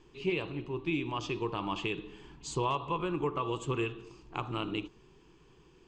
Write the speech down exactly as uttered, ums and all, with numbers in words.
খেয়ে আপনি প্রতি মাসে গোটা মাসের সওয়াব পাবেন, গোটা বছরের আপনার নেকি।